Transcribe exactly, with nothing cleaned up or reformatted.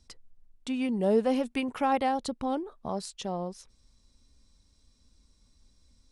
Do you know they have been cried out upon?" asked Charles.